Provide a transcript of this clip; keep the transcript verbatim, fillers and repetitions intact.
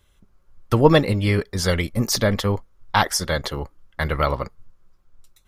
The woman in you is only incidental, accidental, and irrelevant.